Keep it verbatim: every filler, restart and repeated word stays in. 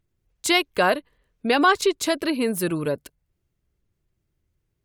Check کر مے ما چِھ چھٔترِ ہٕنز ضرورت ۔